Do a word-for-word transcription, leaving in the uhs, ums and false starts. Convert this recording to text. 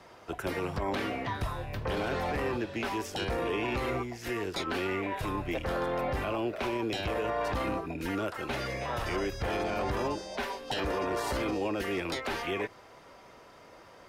I come to the home, and I plan to be just as lazy as a man can be. I don't plan to get up to do nothing. Everything I want, I'm gonna send one of them to get it.